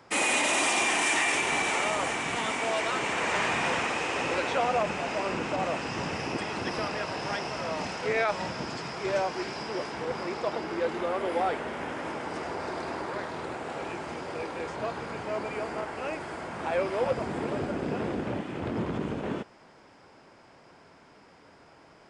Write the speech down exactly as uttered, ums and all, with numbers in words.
Shot up, I wanted to shot up. We used to come here from Frankfurt or? Yeah, yeah, we used to. We used to hunt the edge, I don't know why. Right. They, they stopped because nobody on that plane? I don't know what I'm doing.